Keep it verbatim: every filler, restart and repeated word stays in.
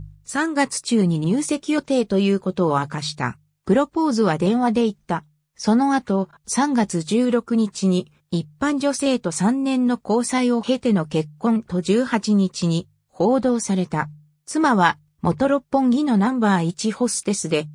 さんがつ中に入籍予定ということを明かした。プロポーズは電話で言った。その後、さんがつじゅうろくにちに一般女性とさんねんの交際を経ての結婚とじゅうはちにちに報道された。妻は元六本木のナンバーいちホステスで、